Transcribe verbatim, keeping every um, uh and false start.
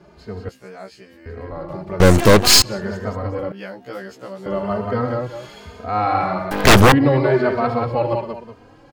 Si en castellà, si la completem tots d'aquesta bandera bianca, d'aquesta bandera blanca, uh, que avui no uneix a pas al port de